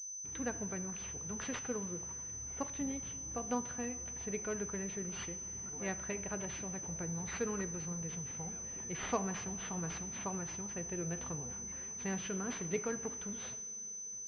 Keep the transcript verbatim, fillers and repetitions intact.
tout l'accompagnement qu'il faut. Donc c'est ce que l'on veut. Porte unique, porte d'entrée, c'est l'école, le collège, le lycée. Et après, gradation d'accompagnement selon les besoins des enfants. Et formation, formation, formation, ça a été le maître mot. C'est un chemin, c'est de l'école pour tous.